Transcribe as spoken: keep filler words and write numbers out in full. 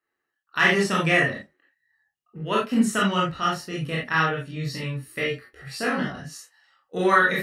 I just don't get it. What can someone possibly get out of using fake personas? Or if